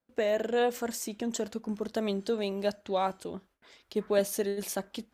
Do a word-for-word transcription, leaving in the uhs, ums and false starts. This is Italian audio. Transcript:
per far sì che un certo comportamento venga attuato, che può essere il sacchettare